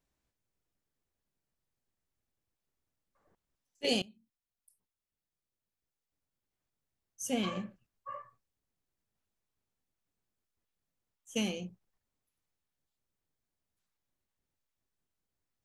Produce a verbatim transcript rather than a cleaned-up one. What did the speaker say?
Sì, sì, sì.